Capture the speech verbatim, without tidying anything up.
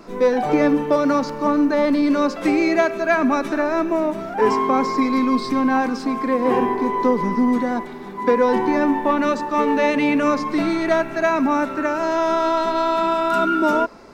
El tiempo nos condena y nos tira tramo a tramo. Es fácil ilusionarse y creer que todo dura, pero el tiempo nos condena y nos tira tramo a tramo.